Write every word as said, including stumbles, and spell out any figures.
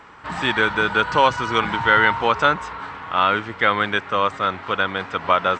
See, the, the, the toss is going to be very important. Uh, if you can win the toss and put them into batters